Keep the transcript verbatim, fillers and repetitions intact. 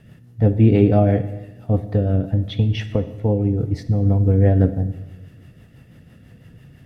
The V A R of the unchanged portfolio is no longer relevant.